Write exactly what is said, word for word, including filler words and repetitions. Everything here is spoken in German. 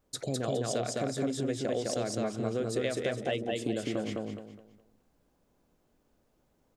Keine Aussage. Kannst du nicht so welche Aussagen machen. Man sollte eher auf deinen eigenen Fehler schauen.